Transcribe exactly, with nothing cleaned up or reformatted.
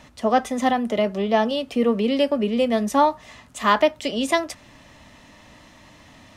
저 같은 사람들의 물량이 뒤로 밀리고 밀리면서 사백 주 이상